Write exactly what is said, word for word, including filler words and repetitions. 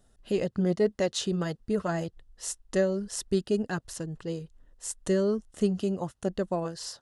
He admitted that she might be right, still speaking absently, still thinking of the divorce.